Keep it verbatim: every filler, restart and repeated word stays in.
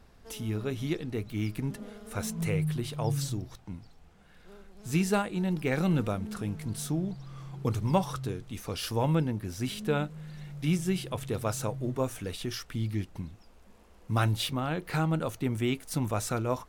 Tiere hier in der Gegend fast täglich aufsuchten. Sie sah ihnen gerne beim Trinken zu und mochte die verschwommenen Gesichter, die sich auf der Wasseroberfläche spiegelten. Manchmal kamen auf dem Weg zum Wasserloch